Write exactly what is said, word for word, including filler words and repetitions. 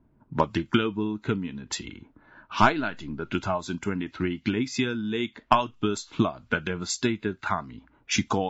but the global community, highlighting the two thousand twenty-three Glacier Lake outburst flood that devastated Thami. She called